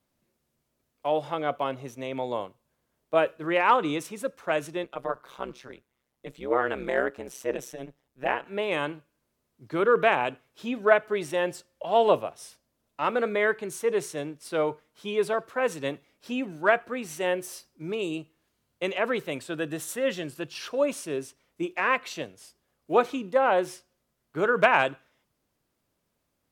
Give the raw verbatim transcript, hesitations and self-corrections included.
all hung up on his name alone. But the reality is he's the president of our country. If you are an American citizen, that man, good or bad, he represents all of us. I'm an American citizen, so he is our president. He represents me in everything. So the decisions, the choices, the actions, what he does, good or bad,